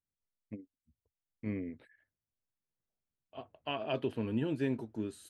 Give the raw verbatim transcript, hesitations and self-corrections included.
うん。うん。あ、あ、あとその日本全国